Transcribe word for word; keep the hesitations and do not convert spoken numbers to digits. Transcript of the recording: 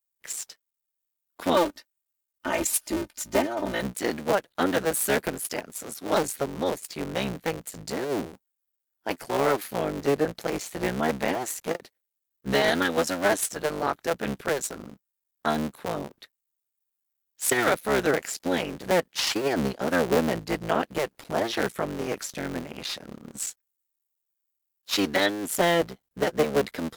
next. Quote, I stooped down and did what, under the circumstances, was the most humane thing to do. I chloroformed it and placed it in my basket. Then I was arrested and locked up in prison. Unquote. Sarah further explained that she and the other women did not get pleasure from the exterminations. She then said that they would complete